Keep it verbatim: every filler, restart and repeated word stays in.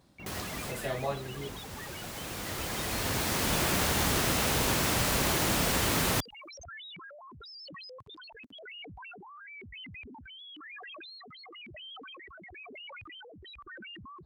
แซลมอนพี่